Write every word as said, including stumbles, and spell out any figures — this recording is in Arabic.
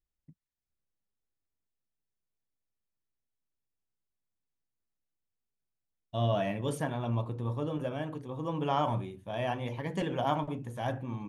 اه يعني بص، انا لما كنت باخدهم زمان كنت باخدهم بالعربي، فيعني الحاجات اللي بالعربي انت ساعات